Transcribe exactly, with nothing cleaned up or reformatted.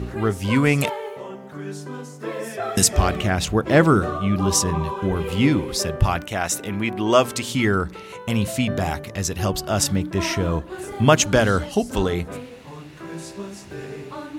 reviewing this podcast wherever you listen or view said podcast. And we'd love to hear any feedback as it helps us make this show much better, hopefully.